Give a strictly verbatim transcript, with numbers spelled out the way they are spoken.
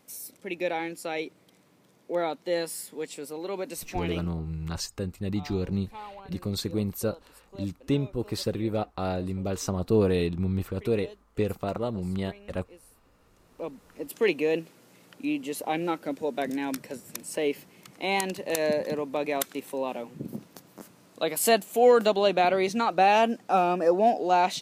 pretty good iron sight. We're out this, which was a little bit disappointing. Ci volevano una settantina di giorni e di conseguenza il tempo che serviva all'imbalsamatore, il mummificatore per fare la mummia era It's pretty good. You just I'm not going to pull it back now because it's safe and uh, it'll bug out the Filato. Like I said, four double A batteries, not bad. Um, it won't last